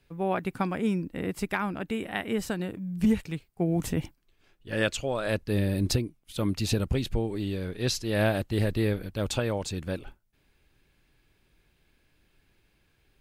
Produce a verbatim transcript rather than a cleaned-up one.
hvor det kommer en øh, til gavn, og det er S'erne virkelig gode til. Ja, jeg tror, at øh, en ting, som de sætter pris på i øh, S, det er, at det her, det er, der er jo tre år til et valg.